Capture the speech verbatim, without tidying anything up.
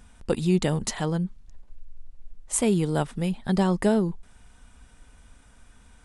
But you don't, Helen. Say you love me, and I'll go.